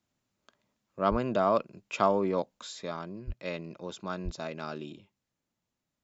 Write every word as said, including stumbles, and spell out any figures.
Raman Daud, Chao Yoke San and Osman Zailani